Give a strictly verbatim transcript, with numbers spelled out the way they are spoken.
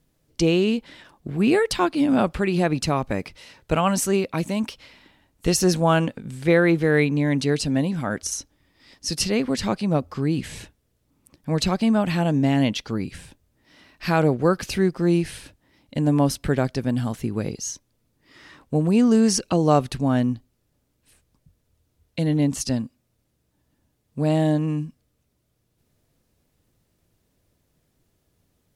Today, we are talking about a pretty heavy topic, but honestly, I think this is one very, very near and dear to many hearts. So today we're talking about grief, and we're talking about how to manage grief, how to work through grief in the most productive and healthy ways. When we lose a loved one in an instant, when